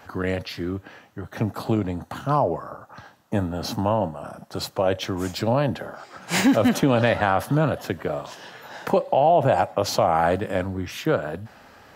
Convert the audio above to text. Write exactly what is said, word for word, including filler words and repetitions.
grant you your concluding power in this moment, despite your rejoinder of two and a half minutes ago. Put all that aside, and we should,